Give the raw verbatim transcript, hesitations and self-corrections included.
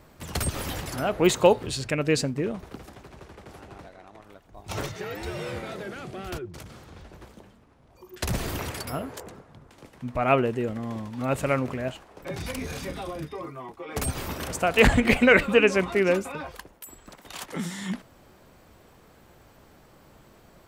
Nada, Quickscope, es que no tiene sentido. Ah, no, le ganamos el spawn. Nada. Imparable, tío, no, no va a hacer la nuclear. Enseguida se acaba el turno, colega. Está, tío, que no tiene sentido esto.